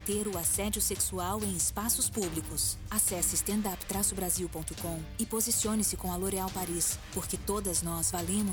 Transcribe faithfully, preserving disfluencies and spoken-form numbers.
combater o assédio sexual em espaços públicos. Acesse stand up traço brasil ponto com e posicione-se com a L'Oréal Paris, porque todas nós valemos